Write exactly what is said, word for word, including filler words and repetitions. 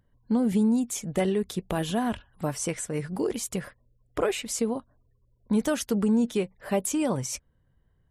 но винить далекий пожар во всех своих горестях проще всего. Не то чтобы Нике хотелось,